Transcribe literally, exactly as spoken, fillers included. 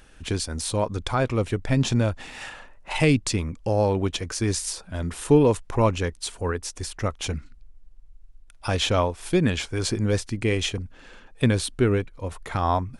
and sought the title of your pensioner, hating all which exists and full of projects for its destruction. I shall finish this investigation in a spirit of calm